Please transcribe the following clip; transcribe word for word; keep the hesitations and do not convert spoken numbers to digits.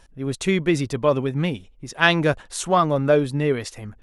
He was too busy to bother with me. His anger swung on those nearest him.